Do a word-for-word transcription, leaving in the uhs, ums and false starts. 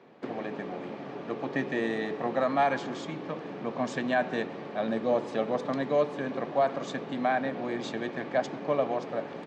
Lo volete voi, lo potete programmare sul sito, lo consegnate al negozio, al vostro negozio, entro quattro settimane voi ricevete il casco con la vostra